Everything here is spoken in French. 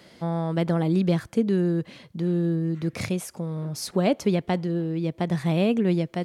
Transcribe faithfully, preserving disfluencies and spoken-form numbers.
en, bah, dans la liberté de, de, de créer ce qu'on souhaite. Il n'y a pas de, il n'y a pas de règles, il n'y a pas